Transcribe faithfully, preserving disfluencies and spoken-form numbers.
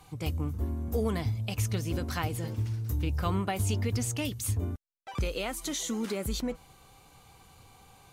Decken. Ohne exklusive Preise. Willkommen bei Secret Escapes. Der erste Schuh, der sich mit